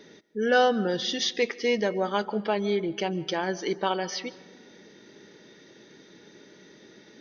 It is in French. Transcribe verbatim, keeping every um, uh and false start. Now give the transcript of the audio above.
L'homme suspecté d'avoir accompagné les kamikazes est par la suite